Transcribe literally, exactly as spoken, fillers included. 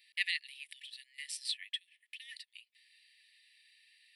Evidently he thought it unnecessary to reply to me.